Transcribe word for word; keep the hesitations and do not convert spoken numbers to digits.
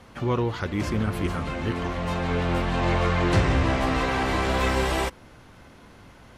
محور حديثنا في هذا اللقاء.